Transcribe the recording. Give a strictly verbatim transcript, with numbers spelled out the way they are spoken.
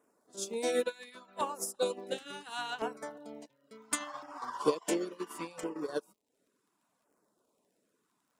Tira e eu posso cantar, que é por um fim minha